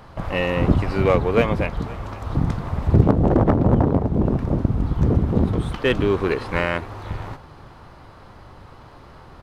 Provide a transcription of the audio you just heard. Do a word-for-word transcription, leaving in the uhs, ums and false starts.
えー、傷はございません。そしてルーフですね。